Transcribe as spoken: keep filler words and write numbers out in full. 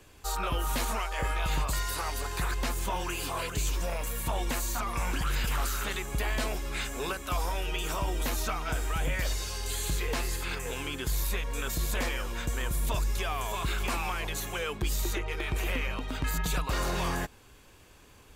No frontin', times I cock the forty, it's one four something. I sit it down, let the homie hold something. Right here, shit, want me to sit in the cell. Man, fuck y'all, I might as well be sitting in hell. It's Killer Clark.